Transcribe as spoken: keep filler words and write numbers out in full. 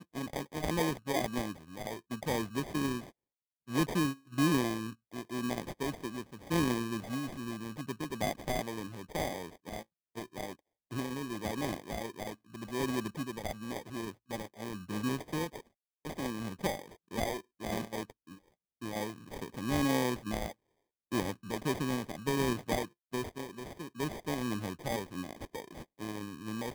and, and, and I know it's dry ranging, right? Because this is what you're doing in, in that space that you're fulfilling is usually when people think about travel and hotels, right? It, like here in India right now, right? Like the majority of the people that I've met here that are on business trips, they're staying in hotels, right? Like, you know, short-term rentals, not, you know, vacation rentals, not villas, right? They're, stay, they're, they're staying in hotels in that space. And when most